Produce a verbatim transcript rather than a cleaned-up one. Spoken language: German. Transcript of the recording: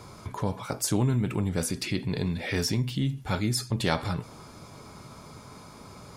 Kooperationen mit Universitäten in Helsinki, Paris und Japan.